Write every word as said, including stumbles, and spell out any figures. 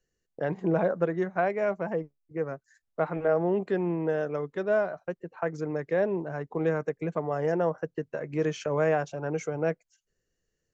يعني اللي هيقدر يجيب حاجة فهيجيبها. فاحنا ممكن لو كده حتة حجز المكان هيكون لها تكلفة معينة، وحتة تأجير الشواية عشان هنشوي هناك